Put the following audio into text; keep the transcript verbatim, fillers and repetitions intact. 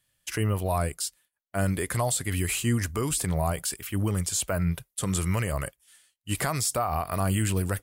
stream of likes, and it can also give you a huge boost in likes if you're willing to spend tons of money on it. You can start, and I usually rec-